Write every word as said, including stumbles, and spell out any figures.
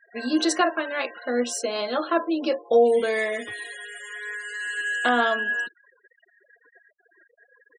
you just gotta find the right person. It'll happen when you get older. Um,